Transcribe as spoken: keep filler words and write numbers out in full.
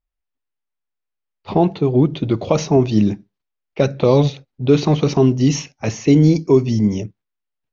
trente route de Croissanville, quatorze, deux cent soixante-dix à Seigny-aux-Vignes